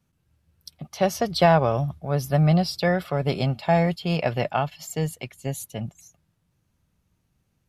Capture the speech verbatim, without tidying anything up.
Tessa Jowell was the minister for the entirety of the office's existence.